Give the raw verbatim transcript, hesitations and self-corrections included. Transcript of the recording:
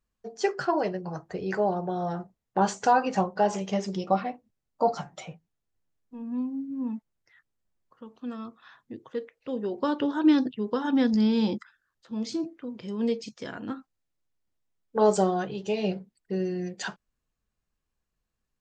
쭉 하고 있는 것 같아. 이거 아마 마스터하기 전까지 계속 이거 할 것 같아. 음. 그렇구나. 요 그래도 또 요가도 하면 요가하면은 정신도 개운해지지 않아? 맞아. 이게 그